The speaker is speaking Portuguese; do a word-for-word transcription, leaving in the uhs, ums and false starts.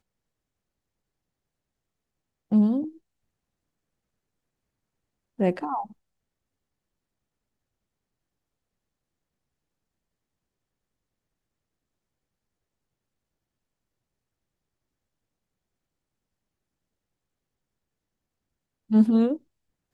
Hum, legal. Uhum.